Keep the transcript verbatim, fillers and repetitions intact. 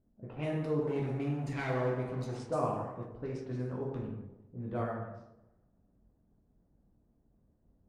A candle made of Ming taro becomes a star if placed in an opening in the darkness.